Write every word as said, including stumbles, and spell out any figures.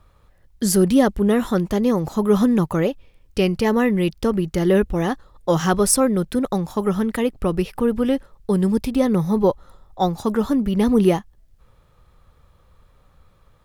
যদি আপোনাৰ সন্তানে অংশগ্ৰহণ নকৰে তেন্তে আমাৰ নৃত্য বিদ্যালয়ৰ পৰা অহা বছৰ নতুন অংশগ্ৰহণকাৰীক প্ৰৱেশ কৰিবলৈ অনুমতি দিয়া নহ'ব। অংশগ্ৰহণ বিনামূলীয়া।